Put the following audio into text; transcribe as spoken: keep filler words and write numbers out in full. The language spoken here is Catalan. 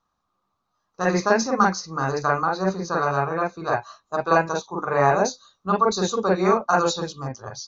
La distància màxima des del marge fins a la darrera fila de plantes conreades no pot ser superior a dos-cents metres.